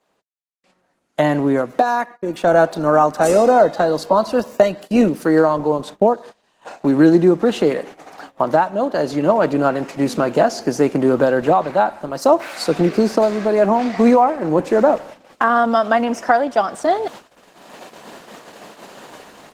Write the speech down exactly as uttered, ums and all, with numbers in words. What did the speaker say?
And we are back. Big shout out to Noral Toyota, our title sponsor. Thank you for your ongoing support. We really do appreciate it. On that note, as you know, I do not introduce my guests because they can do a better job at that than myself. So can you please tell everybody at home who you are and what you're about? Um, my name is Carly Johnson.